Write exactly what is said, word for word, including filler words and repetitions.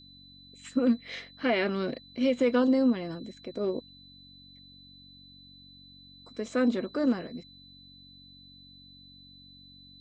そう、はい、あの、平成元年生まれなんですけど、今年さんじゅうろくになるんです。